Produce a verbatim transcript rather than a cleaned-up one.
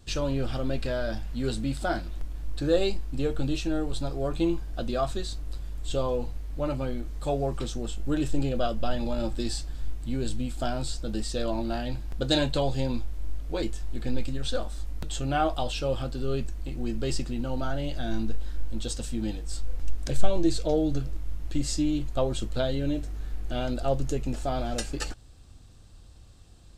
showing you how to make a U S B fan. Today the air conditioner was not working at the office, so one of my co-workers was really thinking about buying one of these U S B fans that they sell online, but then I told him, wait, you can make it yourself. So now I'll show how to do it with basically no money and in just a few minutes. I found this old P C power supply unit and I'll be taking the fan out of it.